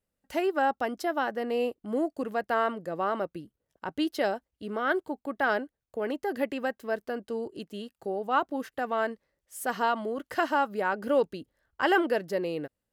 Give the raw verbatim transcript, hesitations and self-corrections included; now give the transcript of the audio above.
तथैव पञ्चवादने मू कुर्वतां गवामपि। अपि च इमान् कुक्कुटान् क्वणितघटीवत् वर्तन्तु इति को वा पूष्टवान्? सः मूर्खः व्याघ्रोऽपि। अलं गर्जनेन।